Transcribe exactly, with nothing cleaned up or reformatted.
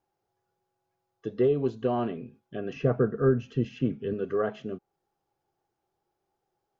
The day was dawning, and the shepherd urged his sheep in the direction of